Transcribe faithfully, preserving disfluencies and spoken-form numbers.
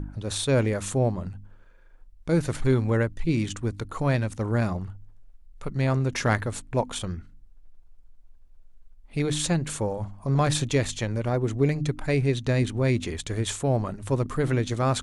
and a surlier foreman, both of whom were appeased with the coin of the realm, put me on the track of Bloxham. He was sent for on my suggestion that I was willing to pay his day's wages to his foreman for the privilege of asking